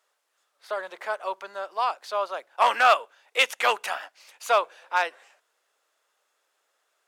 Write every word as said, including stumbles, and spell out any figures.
starting to cut open the lock. So I was like, oh no, it's go time. So I